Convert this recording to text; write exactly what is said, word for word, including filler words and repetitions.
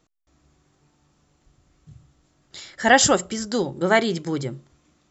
хорошо в пизду говорить будем